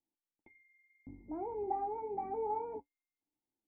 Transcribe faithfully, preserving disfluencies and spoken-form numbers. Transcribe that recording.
Bangun, bangun, bangun.